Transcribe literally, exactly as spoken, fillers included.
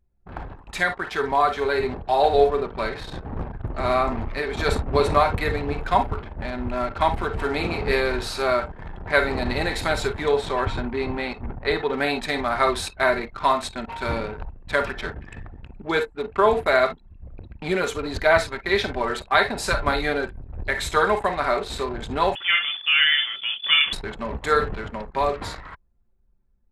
temperature modulating all over the place. Um, it was just was not giving me comfort, and uh, comfort for me is uh, having an inexpensive fuel source and being ma- able to maintain my house at a constant uh, temperature. With the ProFab units with these gasification boilers, I can set my unit external from the house, so there's no there's no dirt, there's no bugs.